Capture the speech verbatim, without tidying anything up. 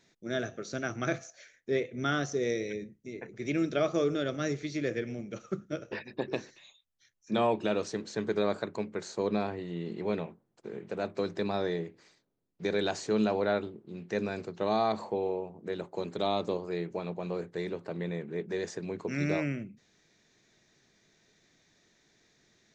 una de las personas más, eh, más eh, que tiene un trabajo de uno de los más difíciles del mundo. Sí. No, claro, siempre, siempre trabajar con personas y, y bueno, eh, tratar todo el tema de, de relación laboral interna dentro del trabajo, de los contratos, de bueno, cuando despedirlos también eh, de- debe ser muy complicado. Mm,